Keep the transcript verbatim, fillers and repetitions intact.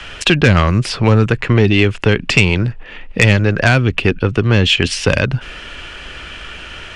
Mister Downs, one of the Committee of Thirteen, and an advocate of the measures, said,